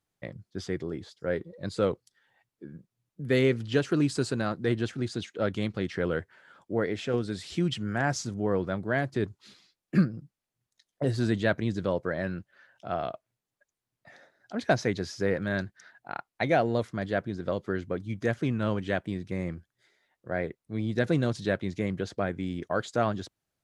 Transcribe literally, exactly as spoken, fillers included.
to say the least, right? And so they've just released this annou- they just released this uh, gameplay trailer where it shows this huge, massive world. Now, granted, this is a Japanese developer, and uh, I'm just gonna say, just say it, man. I got love for my Japanese developers, but you definitely know a Japanese game, right? Well, you definitely know it's a Japanese game just by the art style and just